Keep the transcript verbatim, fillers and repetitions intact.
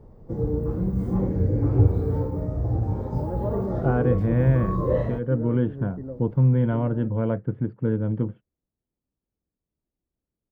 আরে হ্যাঁ, এটা বলিস না। প্রথম দিন আমার যে ভয় লাগতেছিল স্কুলে যেতে, আমি তো